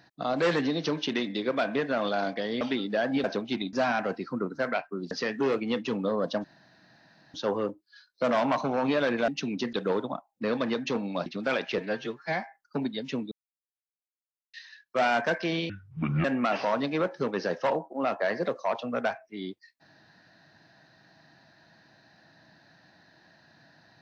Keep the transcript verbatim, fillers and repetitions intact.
À, đây là những cái chống chỉ định để các bạn biết rằng là cái bị đã nhiễm chống chỉ định da rồi thì không được phép đặt, bởi vì sẽ đưa cái nhiễm trùng đó vào trong sâu hơn. Do đó mà không có nghĩa là nhiễm trùng trên tuyệt đối, đúng không ạ? Nếu mà nhiễm trùng thì chúng ta lại chuyển ra chỗ khác, không bị nhiễm trùng. Và các cái bệnh nhân mà có những cái bất thường về giải phẫu cũng là cái rất là khó chúng ta đặt. Thì